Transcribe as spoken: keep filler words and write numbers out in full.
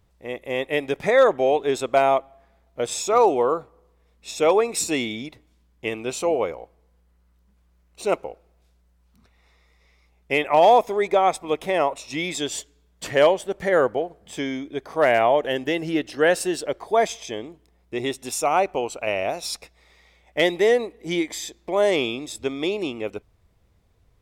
And, and, and the parable is about a sower sowing seed in the soil. Simple. In all three gospel accounts, Jesus tells the parable to the crowd, and then he addresses a question that his disciples ask, and then he explains the meaning of the